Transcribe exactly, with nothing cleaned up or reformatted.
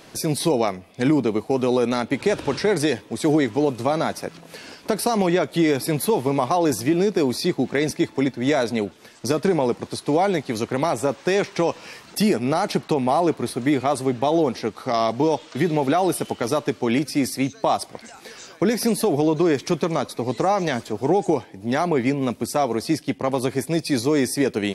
Сенцова. Люди виходили на пікет по черзі, усього їх було дванадцять. Так само, як і Сенцов, вимагали звільнити усіх українських політв'язнів. Затримали протестувальників, зокрема, за те, що ті начебто мали при собі газовий балончик, або відмовлялися показати поліції свій паспорт. Олег Сенцов голодує з чотирнадцятого травня цього року. Днями він написав російській правозахисниці Зої Свєтовій.